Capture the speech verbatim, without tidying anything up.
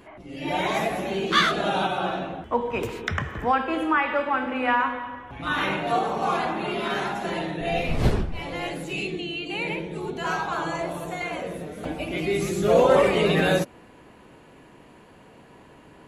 Yes, teacher. Okay. What is mitochondria? Mitochondria generates energy needed to the power cells. It is stored in the